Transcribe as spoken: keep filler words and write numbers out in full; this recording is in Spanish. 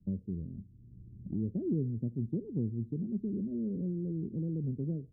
Así es. Y acá y en esa funciona, pues funciona más bien el, el, el elemento. O sea,